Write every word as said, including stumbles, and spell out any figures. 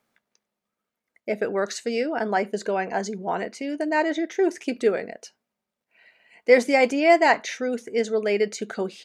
If it works for you and life is going as you want it to, then that is your truth. Keep doing it. There's the idea that truth is related to coherence.